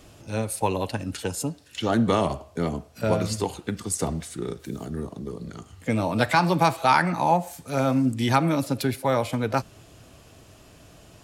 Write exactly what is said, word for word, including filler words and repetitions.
äh, vor lauter Interesse. Scheinbar, ja. War ähm, das doch interessant für den einen oder anderen, ja. Genau, und da kamen so ein paar Fragen auf, ähm, die haben wir uns natürlich vorher auch schon gedacht.